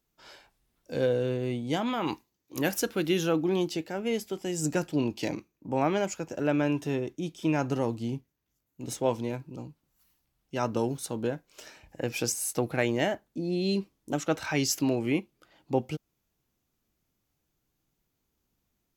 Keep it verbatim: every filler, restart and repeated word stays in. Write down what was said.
Yy, ja mam, ja chcę powiedzieć, że ogólnie ciekawie jest tutaj z gatunkiem, bo mamy na przykład elementy i kina drogi, dosłownie, no, jadą sobie yy, przez tą krainę i na przykład heist movie, bo